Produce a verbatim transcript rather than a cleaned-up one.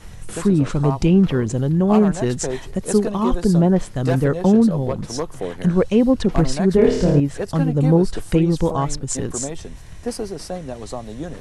free from the dangers and annoyances that so often menace them in their own homes, and were able to pursue their studies under the most favorable auspices. This is the same that was on the unit.